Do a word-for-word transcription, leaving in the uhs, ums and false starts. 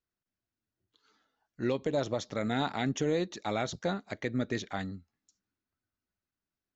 L'òpera es va estrenar a Anchorage, Alaska, aquest mateix any.